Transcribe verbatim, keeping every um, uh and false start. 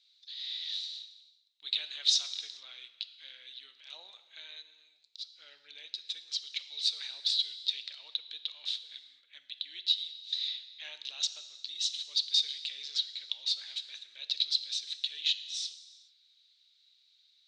We can have something like uh, U M L and uh, related things, which also helps to take out a bit of um, ambiguity. And last but not least, for specific cases, we can also have mathematical specifications